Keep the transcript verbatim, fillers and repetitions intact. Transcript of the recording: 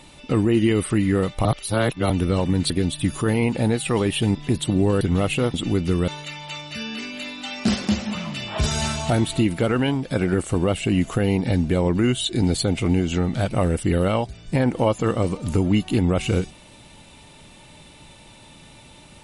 a Radio Free Europe podcast on developments against Ukraine and its relation, its war in Russia with the rest. I'm Steve Gutterman, editor for Russia, Ukraine, and Belarus in the Central Newsroom at R F E R L, and author of The Week in Russia.